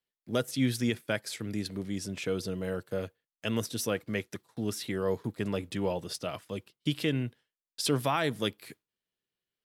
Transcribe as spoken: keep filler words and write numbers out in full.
let's use the effects from these movies and shows in America, and let's just like make the coolest hero who can like do all the stuff. Like he can survive like